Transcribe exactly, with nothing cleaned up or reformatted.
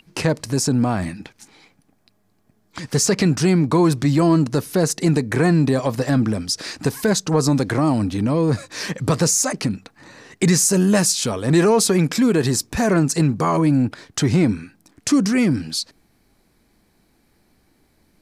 kept this in mind. The second dream goes beyond the first in the grandeur of the emblems. The first was on the ground, you know, but the second, it is celestial, and it also included his parents in bowing to him. Two dreams.